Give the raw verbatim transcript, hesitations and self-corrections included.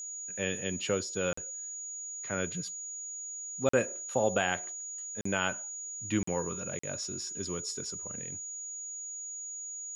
and, and chose to kind of just let it fall back and not do more with it, I guess, is, is what's disappointing.